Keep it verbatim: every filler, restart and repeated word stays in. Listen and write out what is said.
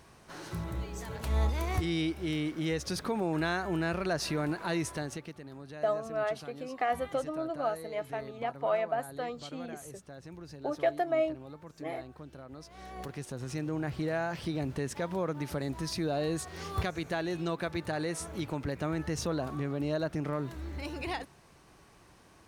E, e, e esto es como una, una relación a distancia que tenemos ya então, desde hace muchos años. Então, eu acho que aqui em casa todo mundo gosta, minha família apoia bastante isso. Porque eu também, tenemos la oportunidad né? de encontrarnos porque estás haciendo una gira gigantesca por diferentes ciudades, capitales, no capitales y completamente sola. Bienvenida a Latin Roll. Gracias.